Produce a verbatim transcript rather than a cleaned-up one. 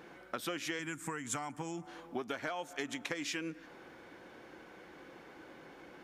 associated, for example, with the health, education,